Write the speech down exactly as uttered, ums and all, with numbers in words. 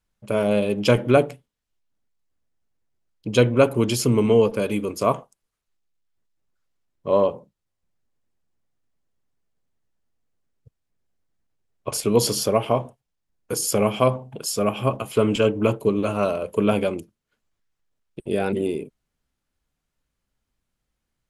بتاع جاك بلاك. جاك بلاك وجيسون موموا تقريبا، صح؟ اه. اصل بص، الصراحة الصراحة الصراحة افلام جاك بلاك كلها كلها جامدة يعني.